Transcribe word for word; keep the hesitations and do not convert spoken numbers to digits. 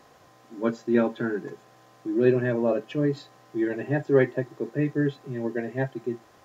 what's the alternative? We really don't have a lot of choice. We're going to have to write technical papers, and we're going to have to get